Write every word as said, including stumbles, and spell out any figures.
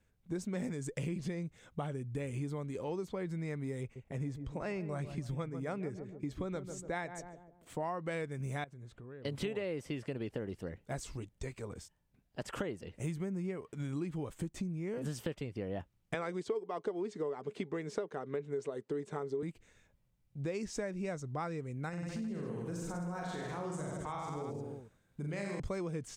This man is aging by the day. He's one of the oldest players in the N B A, and he's playing like he's one of the youngest. He's putting up stats far better than he has in his career. In before. two days, he's going to be thirty-three. That's ridiculous. That's crazy. And he's been in the, year, in the league for, what, fifteen years? This is his fifteenth year, yeah. And like we spoke about a couple weeks ago, I would keep bringing this up because I mentioned this like three times a week. They said he has the body of a nineteen-year-old this time last year. How is that possible? The man will play with his